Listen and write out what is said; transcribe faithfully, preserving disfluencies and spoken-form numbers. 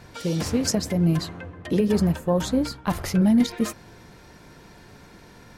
Θύμσεις ασθενείς. Λίγες νεφώσεις, αυξημένες της